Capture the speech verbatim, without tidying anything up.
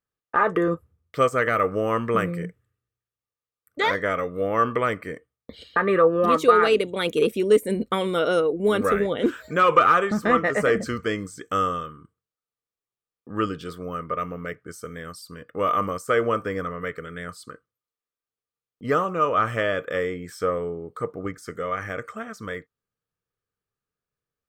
I do. Plus, I got a warm blanket. Mm-hmm. I got a warm blanket. I need a warm Get you body. a weighted blanket if you listen on the uh, one-to-one. Right. No, but I just wanted to say two things. Um, really just one, but I'm going to make this announcement. Well, I'm going to say one thing and I'm going to make an announcement. Y'all know I had a, so a couple weeks ago, I had a classmate